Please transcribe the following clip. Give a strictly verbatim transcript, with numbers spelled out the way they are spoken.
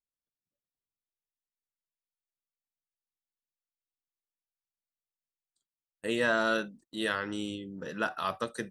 هي يعني لا اعتقد